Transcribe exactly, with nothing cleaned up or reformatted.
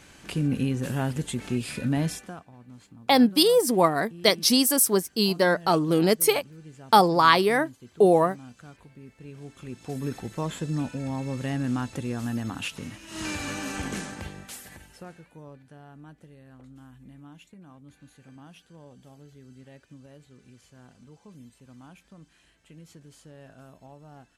And these were that Jesus was either a lunatic, a liar, or Svakako da materijalna nemaština, odnosno siromaštvo, dolazi u direktnu vezu i sa duhovnim siromaštvom. Čini se da se ova